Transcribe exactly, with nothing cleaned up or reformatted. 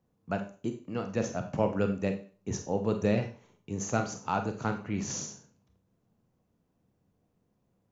but it not just a problem that is over there in some other countries.